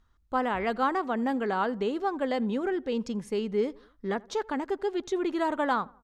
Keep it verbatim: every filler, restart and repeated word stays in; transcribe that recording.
பல அழகான வண்ணங்களால் தெய்வங்கள mural painting செய்து லட்சக்கணக்குக்கு விற்று விடுகிறார்களாம்.